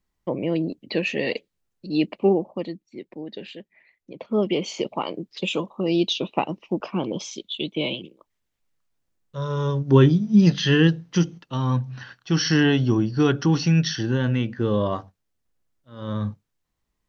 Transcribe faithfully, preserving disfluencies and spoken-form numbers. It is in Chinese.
有没有一就是一部或者几部就是你特别喜欢，就是会一直反复看的喜剧电影呢？嗯，我一直就嗯，就是有一个周星驰的那个，嗯。